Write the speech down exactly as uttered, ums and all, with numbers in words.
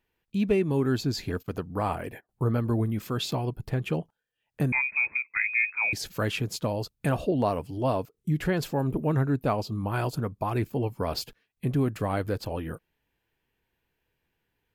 eBay Motors is here for the ride. Remember when you first saw the potential? And fresh installs and a whole lot of love, you transformed one hundred thousand miles and a body full of rust into a drive that's all your